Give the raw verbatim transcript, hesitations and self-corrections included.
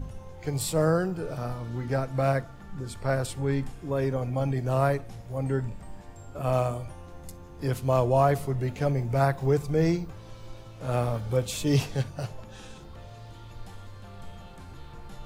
Concerned. Uh, we got back this past week late on Monday night, wondered uh, if my wife would be coming back with me, uh, but she